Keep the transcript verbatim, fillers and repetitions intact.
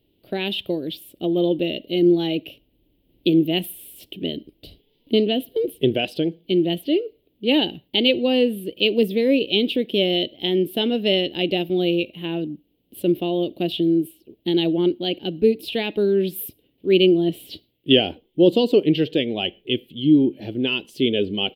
crash course a little bit in like investment. Investments? Investing? Investing? Yeah. And it was it was very intricate, and some of it I definitely had some follow-up questions, and I want like a bootstrapper's reading list. Yeah. Well, it's also interesting, like, if you have not seen as much